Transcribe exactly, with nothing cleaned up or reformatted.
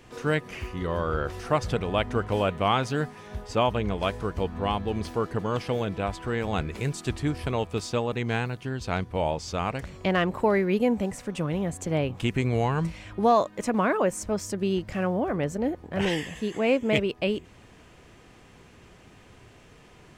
Trick, your trusted electrical advisor, solving electrical problems for commercial, industrial, and institutional facility managers. I'm Paul Sadek. And I'm Corey Regan. Thanks for joining us today. Keeping warm? Well, tomorrow is supposed to be kind of warm, isn't it? I mean, heat wave, maybe eight.